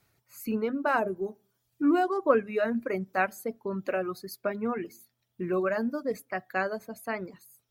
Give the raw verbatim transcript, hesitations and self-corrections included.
Sin embargo, luego volvió a enfrentarse contra los españoles, logrando destacadas hazañas.